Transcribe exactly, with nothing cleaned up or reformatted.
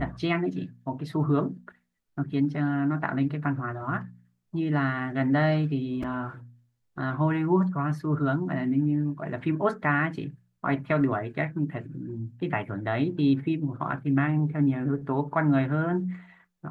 là trend ấy chị, một cái xu hướng nó khiến cho nó tạo nên cái văn hóa đó. Như là gần đây thì uh, uh, Hollywood có xu hướng gọi là như gọi là phim Oscar chị, họ theo đuổi các cái giải thưởng đấy, thì phim của họ thì mang theo nhiều yếu tố con người hơn,